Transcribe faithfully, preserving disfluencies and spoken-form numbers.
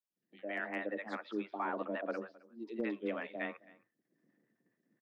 To be fair, I had to kind of squeeze by a little bit, but it, was, it didn't do anything.